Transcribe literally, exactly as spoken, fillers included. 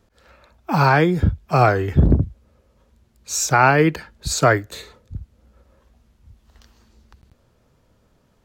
I, I, side, sight.